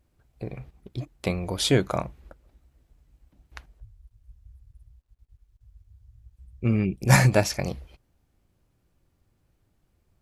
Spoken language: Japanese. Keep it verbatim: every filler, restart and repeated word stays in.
いってんごしゅうかん。うん、確かに。